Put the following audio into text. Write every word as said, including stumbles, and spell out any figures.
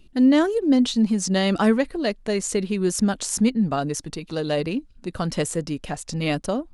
And now you mention his name, I recollect they said he was much smitten by this particular lady, the Contessa di Castagneto.